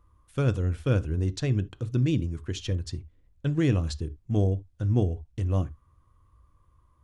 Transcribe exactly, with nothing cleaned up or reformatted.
further and further in the attainment of the meaning of Christianity, and realized it more and more in life.